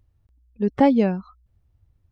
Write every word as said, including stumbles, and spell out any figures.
Le tailleur.